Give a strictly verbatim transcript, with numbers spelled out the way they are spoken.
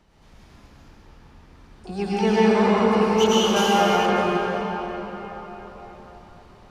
Евген